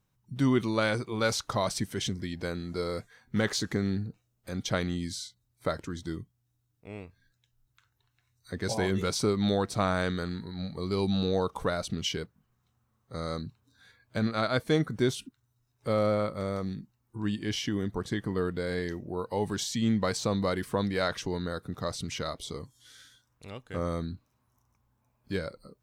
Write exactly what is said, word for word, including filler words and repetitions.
do it less less cost efficiently than the Mexican and Chinese factories do. Mm. I guess well, they invest yeah. more time and a little more craftsmanship. Um, and I, I think this uh, um, reissue in particular, they were overseen by somebody from the actual American custom shop. So, okay, um, yeah,